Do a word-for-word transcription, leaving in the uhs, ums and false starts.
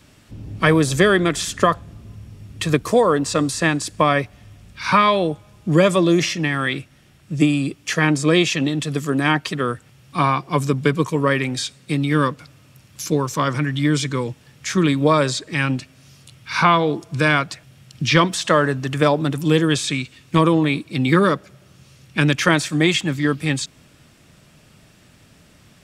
I was very much struck to the core, in some sense, by how revolutionary the translation into the vernacular uh, of the biblical writings in Europe four or five hundred years ago truly was, and how that jump-started the development of literacy, not only in Europe, and the transformation of Europeans